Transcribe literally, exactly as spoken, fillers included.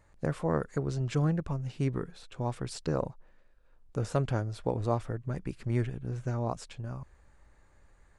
Therefore it was enjoined upon the Hebrews to offer still, though sometimes what was offered might be commuted, as thou oughtst to know.